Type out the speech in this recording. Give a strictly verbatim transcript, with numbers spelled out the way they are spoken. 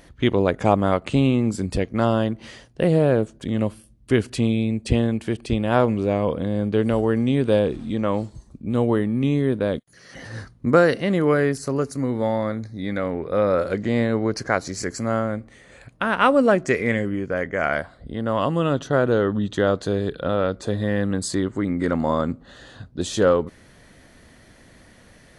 People like Cottonmouth Kings and Tech Nine, they have, you know, fifteen, ten, fifteen albums out, and they're nowhere near that, you know, nowhere near that. But anyway, so let's move on. You know, uh, again, with Tekashi six nine, I, I would like to interview that guy. You know, I'm going to try to reach out to uh, to him and see if we can get him on the show.